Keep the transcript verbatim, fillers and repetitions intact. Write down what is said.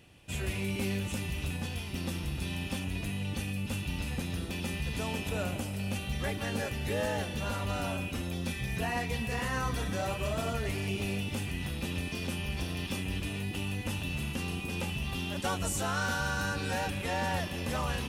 Trees don't uh, break me look good, mama. Flagging down the double E. Don't the sun look good going